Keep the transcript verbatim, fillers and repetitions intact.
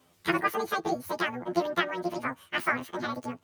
Cafodd gwasanaethau brys eu galw yn dilyn damwain difrifol ar ffordd yng Ngheredigion.